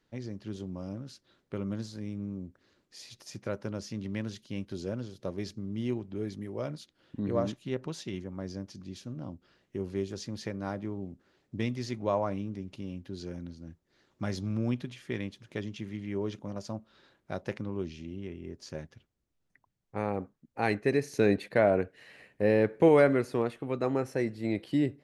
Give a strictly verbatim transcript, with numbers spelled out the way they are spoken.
entre os humanos, pelo menos em, se, se tratando assim de menos de quinhentos anos, talvez mil, dois mil anos, eu acho Uhum. que é possível, mas antes disso não. Eu vejo assim um cenário bem desigual ainda em quinhentos anos, né? Mas muito diferente do que a gente vive hoje com relação à tecnologia e etcétera. Ah, ah, interessante, cara. É, pô, Emerson, acho que eu vou dar uma saidinha aqui.